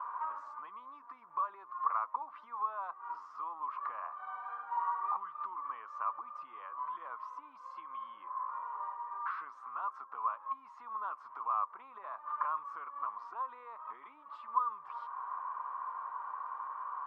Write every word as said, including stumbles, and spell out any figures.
Знаменитый балет Прокофьева «Золушка». Культурное событие для всей семьи. шестнадцатого и семнадцатого апреля в концертном зале «Ричмонд».